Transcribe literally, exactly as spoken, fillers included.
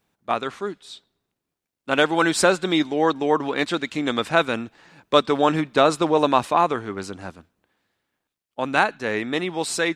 By their fruits. Not everyone who says to me, Lord, Lord, will enter the kingdom of heaven, but the one who does the will of my Father who is in heaven. On that day, many will say